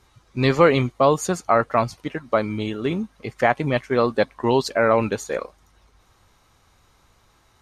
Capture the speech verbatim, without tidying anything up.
Never impulses are transmitted by myelin, a fatty material that grows around a cell.